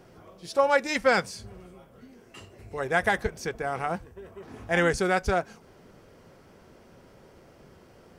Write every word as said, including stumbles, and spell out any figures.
You stole my defense. Boy, that guy couldn't sit down, huh? Anyway, so that's a.